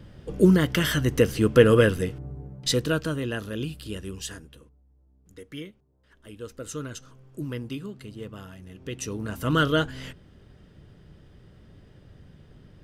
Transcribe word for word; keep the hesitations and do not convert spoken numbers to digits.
Una caja de terciopelo verde. Se trata de la reliquia de un santo. De pie hay dos personas, un mendigo que lleva en el pecho una zamarra